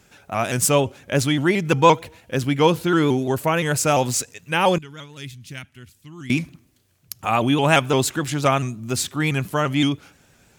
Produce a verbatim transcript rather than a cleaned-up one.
Uh, and so as we read the book, as we go through, we're finding ourselves now into Revelation chapter three. Uh, we will have those scriptures on the screen in front of you.